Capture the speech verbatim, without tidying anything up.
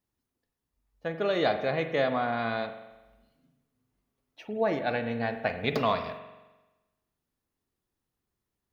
ฉันก็เลยอยากจะให้แกมาช่วยอะไรในงานแต่งนิดหน่อยอะ